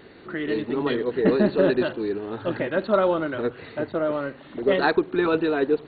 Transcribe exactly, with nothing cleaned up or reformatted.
create anything no, new. Okay, well, it's already true, you know. Okay, that's what I want to know. Okay. That's what I want to. Because and I could play until I just